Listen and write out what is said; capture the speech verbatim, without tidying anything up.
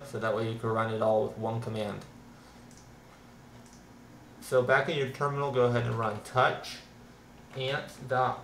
so that way you can run it all with one command. So back in your terminal, go ahead and run touch ant dot